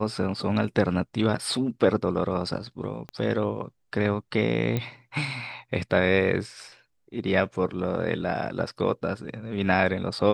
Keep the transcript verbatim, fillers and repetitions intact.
sea, son alternativas súper dolorosas, bro, pero creo que esta vez iría por lo de la- las gotas de, de vinagre en los